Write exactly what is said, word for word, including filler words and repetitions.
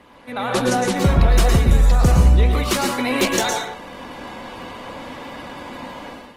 ये कोई शक नहीं।